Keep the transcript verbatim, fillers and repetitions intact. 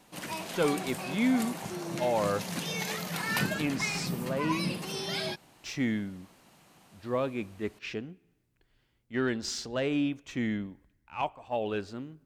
So if you are enslaved to drug addiction, you're enslaved to alcoholism,